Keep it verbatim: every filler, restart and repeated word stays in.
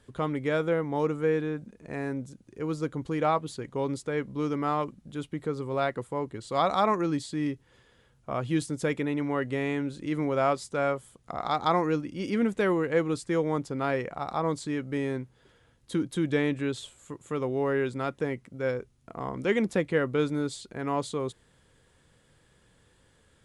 come together, motivated, and it was the complete opposite. Golden State blew them out just because of a lack of focus. So I, I don't really see uh, Houston taking any more games, even without Steph. I, I don't really, even if they were able to steal one tonight, I, I don't see it being too too dangerous for, for the Warriors. And I think that um, they're going to take care of business, and also